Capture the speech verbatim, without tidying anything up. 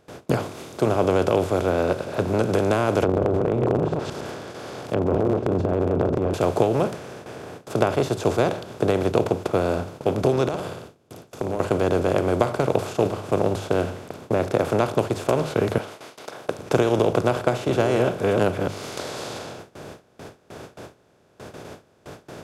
Ja, toen hadden we het over uh, het, de naderende overeenkomst. En bij honderden zeiden we dat die er zou komen. Vandaag is het zover. We nemen dit op op, uh, op donderdag. Vanmorgen werden we ermee wakker. Of sommigen van ons uh, merkten er vannacht nog iets van. Zeker. Het trilde op het nachtkastje, zei je. Ja, ja, ja.